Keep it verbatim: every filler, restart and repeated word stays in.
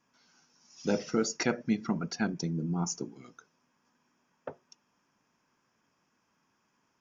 That first kept me from attempting the masterwork.